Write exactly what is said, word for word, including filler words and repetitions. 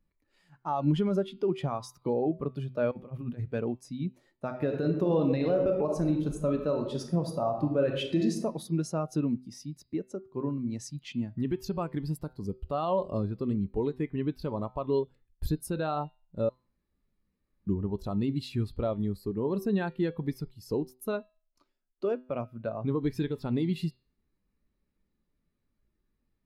A můžeme začít tou částkou, protože ta je opravdu dechberoucí. Tak tento nejlépe placený představitel českého státu bere čtyři sta osmdesát sedm tisíc pět set korun měsíčně. Mě by třeba, kdyby ses takto zeptal, že to není politik, mě by třeba napadl předseda nebo třeba nejvyššího správního soudu, nebo prostě nějaký jako vysoký soudce. To je pravda. Nebo bych si řekl třeba nejvyšší